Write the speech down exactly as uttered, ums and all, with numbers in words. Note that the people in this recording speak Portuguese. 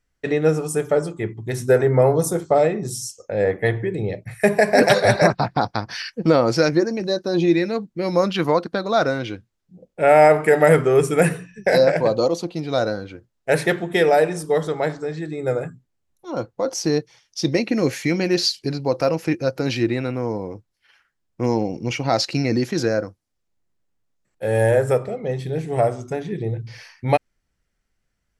Caipirinas você faz o quê? Porque se der limão, você faz é, caipirinha. Não, se a vida me der tangerina, eu eu mando de volta e pego laranja. Ah, porque é mais doce, né? É, pô, adoro o suquinho de laranja. Acho que é porque lá eles gostam mais de tangerina, né? Ah, pode ser. Se bem que no filme eles, eles botaram fri- a tangerina no, no, no churrasquinho ali e fizeram. É, exatamente, né? Churrasco de tangerina.